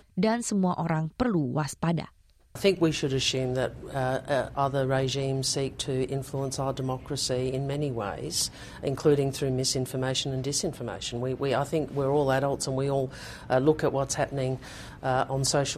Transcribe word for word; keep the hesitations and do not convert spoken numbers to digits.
dan semua orang perlu waspada. I think we should assume that uh, uh, other regimes seek to influence our democracy in many ways, including through misinformation and disinformation. We, we, I think we're all adults and we all uh, look at what's happening uh, on social